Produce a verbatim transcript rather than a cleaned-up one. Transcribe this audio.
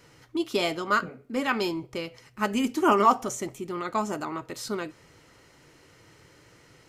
Mi chiedo, ma sì. veramente, addirittura una volta ho sentito una cosa da una persona